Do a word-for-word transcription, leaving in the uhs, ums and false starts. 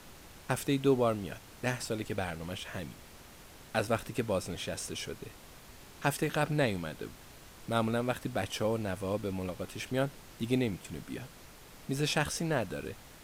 هفته‌ای دو بار میاد. ده ساله که برنامه‌اش همین. از وقتی که بازنشسته شده. هفته قبل نیومده بود. معمولا وقتی بچه‌ها و نوه‌ها به ملاقاتش میان دیگه نمیتونه بیاد. میز شخصی نداره.